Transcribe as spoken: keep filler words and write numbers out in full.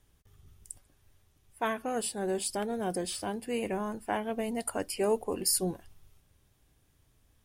فرق آشنا داشتن و نداشتن تو ایران فرق بین کاتیا و کلثومه.